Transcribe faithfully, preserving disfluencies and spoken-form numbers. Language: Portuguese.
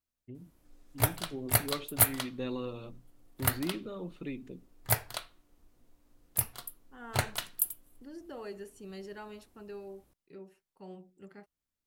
Sim, muito boa. Você gosta de dela cozida ou frita? Ah, dos dois, assim, mas geralmente quando eu, eu compro no café.